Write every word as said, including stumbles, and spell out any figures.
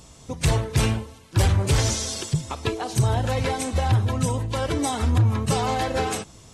Untuk kopi dahulu, api asmara yang dahulu pernah membara.